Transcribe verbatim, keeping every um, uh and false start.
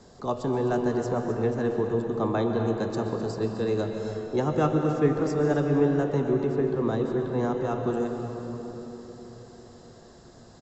का ऑप्शन मिल जाता है जिसमें आपको ढेर सारे फोटोज़ को कंबाइन करके एक अच्छा फोटो सेलेक्ट करेगा। यहाँ पे आपको कुछ फिल्टर्स वगैरह भी मिल जाते हैं, ब्यूटी फिल्टर, माई फिल्टर। यहाँ पे आपको जो है